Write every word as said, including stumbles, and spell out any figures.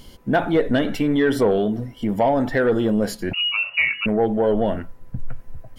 Not yet nineteen years old, he voluntarily enlisted in World War One.